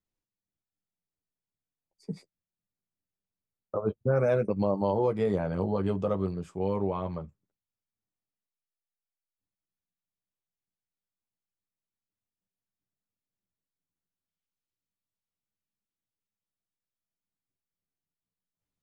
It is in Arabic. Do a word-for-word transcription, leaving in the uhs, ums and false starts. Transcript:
طب اشمعنى يعني؟ طب ما ما هو جه، يعني هو جه وضرب المشوار وعمل.